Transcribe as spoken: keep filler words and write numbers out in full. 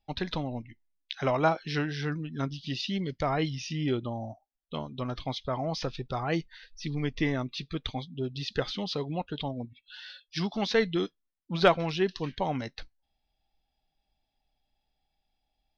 augmenter le temps de rendu. Alors là, je, je l'indique ici, mais pareil ici dans, dans, dans la transparence, ça fait pareil. Si vous mettez un petit peu de, trans, de dispersion, ça augmente le temps de rendu. Je vous conseille de vous arranger pour ne pas en mettre.